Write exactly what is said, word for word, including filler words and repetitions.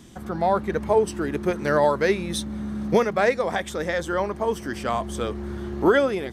Aftermarket upholstery to put in their R Vs. Winnebago actually has their own upholstery shop, so really an